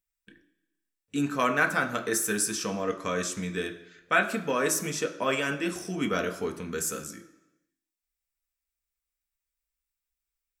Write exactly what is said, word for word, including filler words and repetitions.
این کار نه تنها استرس شما رو کاهش میده، بلکه باعث میشه آینده خوبی برای خودتون بسازید.